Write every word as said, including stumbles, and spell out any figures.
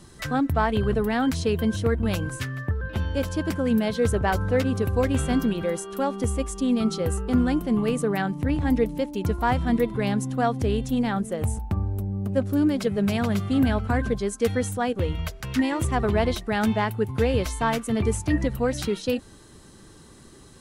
Plump body with a round shape and short wings. It typically measures about thirty to forty centimeters, twelve to sixteen inches, in length and weighs around three hundred fifty to five hundred grams, twelve to eighteen ounces. The plumage of the male and female partridges differs slightly. Males have a reddish-brown back with grayish sides and a distinctive horseshoe shape.